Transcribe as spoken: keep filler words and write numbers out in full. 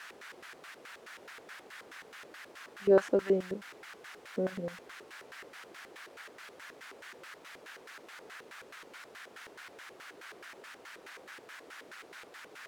Já sabendo. Uhum.